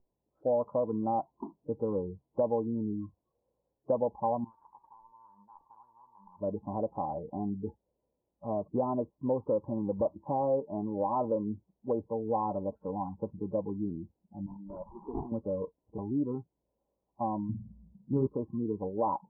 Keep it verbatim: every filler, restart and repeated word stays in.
fluorocarbon, not that they were double uni, double polymer, but I just know how to tie. And uh, to be honest, most are a pain in the butt to tie, and a lot of them waste a lot of extra line, such as the double uni. And then uh, with the, the leader, um, you're replacing leaders a lot.